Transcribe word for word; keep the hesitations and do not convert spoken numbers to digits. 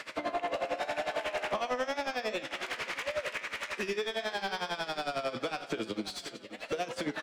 All right. Yeah, baptisms. That's incredible.